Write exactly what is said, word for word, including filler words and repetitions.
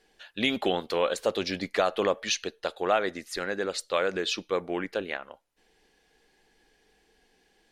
L'incontro è stato giudicato la più spettacolare edizione della storia del Super Bowl italiano.